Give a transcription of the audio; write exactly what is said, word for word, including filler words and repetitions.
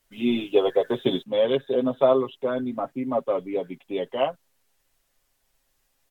βγει για δεκατέσσερις μέρες, ένας άλλος κάνει μαθήματα διαδικτυακά